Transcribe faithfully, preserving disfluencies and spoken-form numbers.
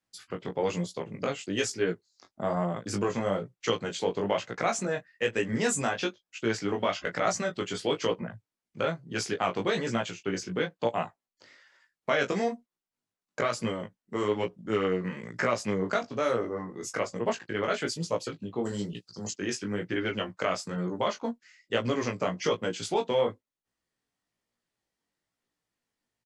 в противоположную сторону, да, что если э, изображено четное число, то рубашка красная, это не значит, что если рубашка красная, то число четное. Да? Если А, то Б, не значит, что если Б, то А. Поэтому красную, э, вот, э, красную карту, да, э, с красной рубашкой переворачивать смысла абсолютно никакого не имеет. Потому что если мы перевернем красную рубашку и обнаружим там четное число, то